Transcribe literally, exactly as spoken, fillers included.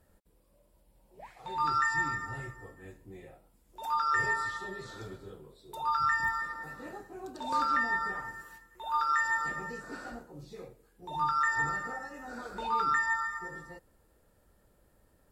Ajde ti najpametnija. Reci što misliš da bi trebalo sve? Pa treba prvo da uđemo u kravu. Treba da ispitamo komšiju. Treba da kravarima u Malvinima.